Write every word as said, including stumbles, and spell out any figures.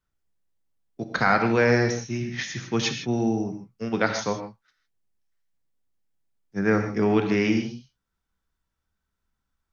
O caro é se, se for, tipo, um lugar só, entendeu? Eu olhei.